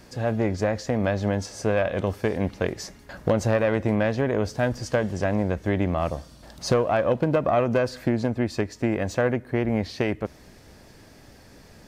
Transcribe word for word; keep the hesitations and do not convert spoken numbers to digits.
to have the exact same measurements so that it'll fit in place. Once I had everything measured, it was time to start designing the three D model. So I opened up Autodesk Fusion three sixty and started creating a shape.